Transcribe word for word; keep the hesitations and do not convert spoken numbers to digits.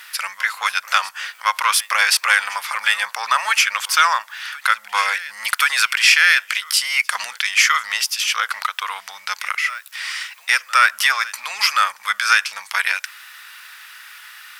приходят, там вопрос с правильным оформлением полномочий, но в целом как бы никто не запрещает прийти кому-то еще вместе с человеком, которого будут допрашивать. Это делать нужно в обязательном порядке.